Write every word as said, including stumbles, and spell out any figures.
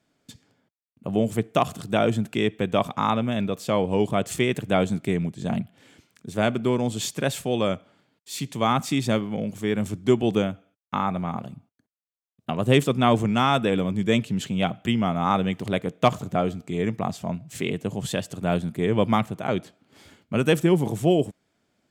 Dat we ongeveer tachtigduizend keer per dag ademen en dat zou hooguit veertigduizend keer moeten zijn. Dus we hebben door onze stressvolle situaties hebben we ongeveer een verdubbelde ademhaling. Nou, wat heeft dat nou voor nadelen? Want nu denk je misschien, ja prima, dan adem ik toch lekker tachtigduizend keer in plaats van veertig of zestigduizend keer. Wat maakt dat uit? Maar dat heeft heel veel gevolgen.